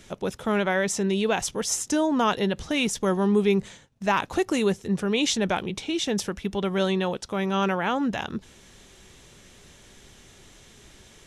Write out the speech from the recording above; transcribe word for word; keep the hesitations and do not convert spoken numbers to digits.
with coronavirus in the U S. We're still not in a place where we're moving that quickly with information about mutations for people to really know what's going on around them.